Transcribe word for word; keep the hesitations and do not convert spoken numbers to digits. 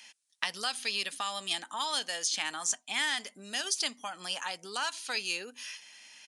I'd love for you to follow me on all of those channels. And most importantly, I'd love for you